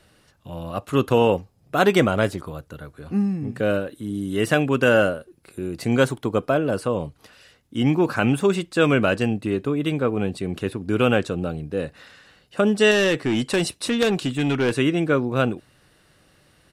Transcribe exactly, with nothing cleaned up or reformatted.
어, 앞으로 더 빠르게 많아질 것 같더라고요. 음. 그러니까 이 예상보다 그 증가 속도가 빨라서 인구 감소 시점을 맞은 뒤에도 일 인 가구는 지금 계속 늘어날 전망인데 현재 그 이천십칠 년 기준으로 해서 일 인 가구가 한